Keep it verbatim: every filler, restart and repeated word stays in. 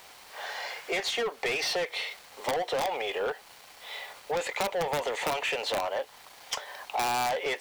It's your basic volt ohm meter with a couple of other functions on it. Uh, it